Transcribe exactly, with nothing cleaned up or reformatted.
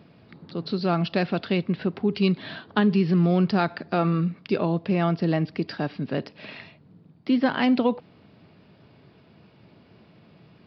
sozusagen stellvertretend für Putin, an diesem Montag ähm, die Europäer und Selenskyj treffen wird. Dieser Eindruck